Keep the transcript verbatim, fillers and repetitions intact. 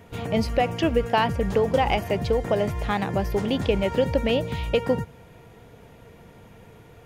inspector विकास Dogra S H O police थाना वसूली के नेतृत्व में एक